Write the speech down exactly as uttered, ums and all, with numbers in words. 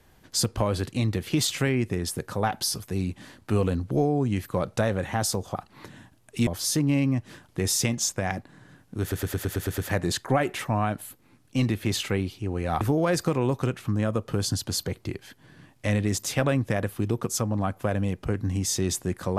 supposed end of history. There's the collapse of the Berlin Wall. You've got David Hasselhoff singing. There's sense that we've had this great triumph, end of history, here we are. We've always got to look at it from the other person's perspective. And it is telling that if we look at someone like Vladimir Putin, he says the collapse